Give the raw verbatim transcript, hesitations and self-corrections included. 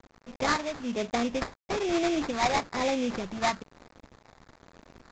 Cargos directamente se dirigen y se vayan a la iniciativa.